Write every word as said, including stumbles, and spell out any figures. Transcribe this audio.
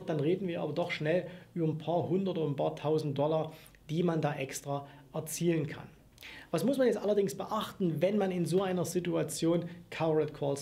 dann reden wir aber doch schnell über ein paar hundert oder ein paar tausend Dollar, die man da extra erzielen kann. Was muss man jetzt allerdings beachten, wenn man in so einer Situation Covered Calls